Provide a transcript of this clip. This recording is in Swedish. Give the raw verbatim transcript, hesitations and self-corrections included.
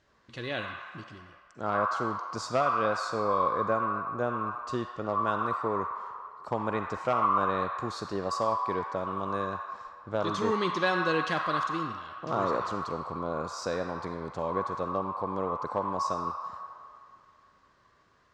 i karriären, Micke Linje? Ja, jag tror dessvärre så är den, den typen av människor kommer inte fram när det är positiva saker, utan man är väldigt... Du tror de inte vänder kappan efter vinden? Nej, jag tror inte de kommer säga någonting överhuvudtaget, utan de kommer återkomma sen